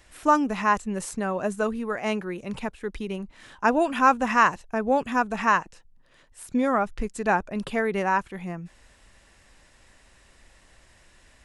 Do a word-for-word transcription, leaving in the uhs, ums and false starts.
flung the hat in the snow as though he were angry, and kept repeating, "I won't have the hat! I won't have the hat!" Smurov picked it up and carried it after him.